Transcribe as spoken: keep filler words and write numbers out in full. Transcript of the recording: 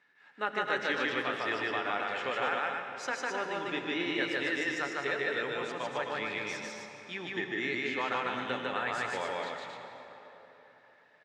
Na tentativa de fazê-lo parar de chorar, sacodem o bebê e às vezes até dão umas palmadinhas. E o bebê chora ainda mais forte.